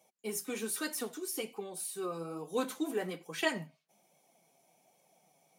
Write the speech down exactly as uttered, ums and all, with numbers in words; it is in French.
Et ce que je souhaite surtout, c'est qu'on se retrouve l'année prochaine.